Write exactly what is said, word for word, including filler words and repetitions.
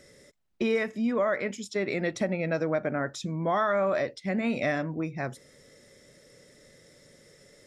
If you are interested in attending another webinar tomorrow at ten a m, we have